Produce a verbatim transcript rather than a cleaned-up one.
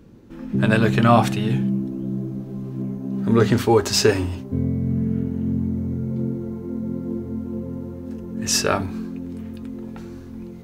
and they're looking after you. I'm looking forward to seeing you. It's um